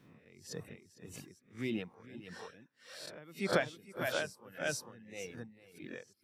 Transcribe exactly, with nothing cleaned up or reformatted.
So I think it's, it's really important. Really important. Uh, I have a few questions. The first one is the name, Felix.